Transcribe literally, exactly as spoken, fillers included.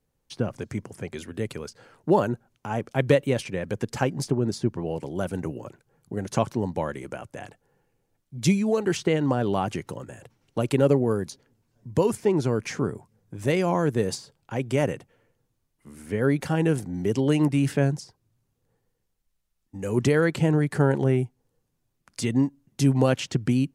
stuff that people think is ridiculous. One, I, I bet yesterday, I bet the Titans to win the Super Bowl at eleven to one. We're going to talk to Lombardi about that. Do you understand my logic on that? Like, in other words, both things are true. They are this, I get it, very kind of middling defense. No Derrick Henry currently. Didn't do much to beat